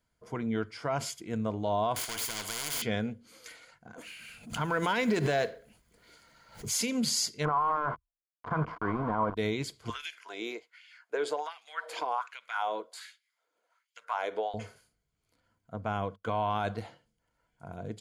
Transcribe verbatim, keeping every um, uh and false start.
putting your trust in the law for salvation, I'm reminded that it seems in our country nowadays, politically, there's a lot more talk about the Bible, about God. Uh, it